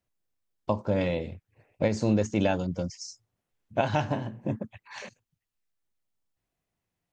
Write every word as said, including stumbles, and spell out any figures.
Ok, es un destilado entonces.